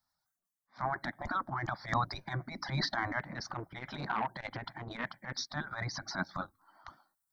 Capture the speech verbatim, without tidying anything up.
From a technical point of view, the M P three standard is completely outdated and yet it's still very successful.